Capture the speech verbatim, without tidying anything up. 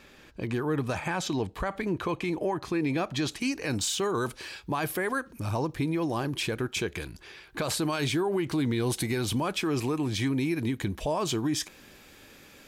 And get rid of the hassle of prepping, cooking, or cleaning up. Just heat and serve. My favorite, the jalapeno lime cheddar chicken. Customize your weekly meals to get as much or as little as you need, and you can pause or reschedule.